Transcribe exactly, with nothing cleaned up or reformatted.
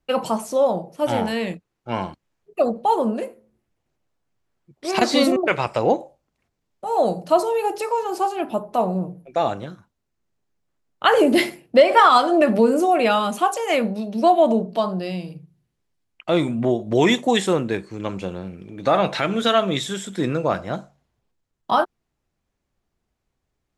내가 봤어, 어, 사진을. 어. 근데 오빠던데? 왜 거짓말? 사진을 봤다고? 어, 다솜이가 찍어준 사진을 봤다고. 나 아니야. 아니, 내, 내가 아는데 뭔 소리야. 사진에 무- 누가 봐도 오빠인데. 아니, 뭐, 뭐 입고 있었는데, 그 남자는. 나랑 닮은 사람이 있을 수도 있는 거 아니야? 아니,